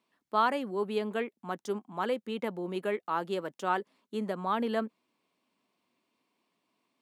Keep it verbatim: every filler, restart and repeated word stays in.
பாறை ஓவியங்கள் மற்றும் மலை பீடபூமிகள் ஆகியவற்றால் இந்த மாநிலம்